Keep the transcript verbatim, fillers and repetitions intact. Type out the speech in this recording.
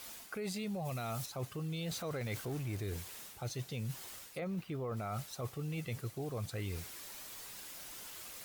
Crazy महना सावथुननि सावरायनायखौ लिरो फारसेथिं एम किबर्ना सावथुननि देंखोखौ रनसायो।